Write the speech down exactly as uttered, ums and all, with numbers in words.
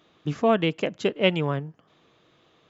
before they captured anyone.